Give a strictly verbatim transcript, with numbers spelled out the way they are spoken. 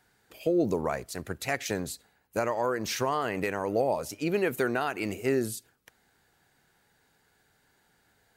uphold the rights and protections that are enshrined in our laws, even if they're not in his